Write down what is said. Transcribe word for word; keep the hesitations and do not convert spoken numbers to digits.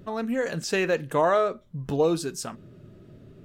I'm here and say that Gaara blows at something.